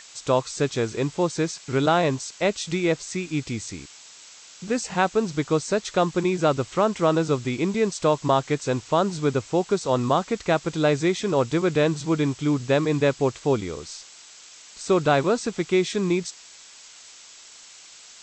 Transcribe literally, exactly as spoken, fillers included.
stocks such as Infosys, Reliance, H D F C et cetera. This happens because such companies are the front runners of the Indian stock markets, and funds with a focus on market capitalization or dividends would include them in their portfolios. So diversification needs